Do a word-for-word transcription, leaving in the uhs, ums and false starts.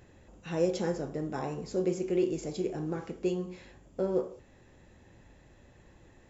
higher chance of them buying. So basically it's actually a marketing uh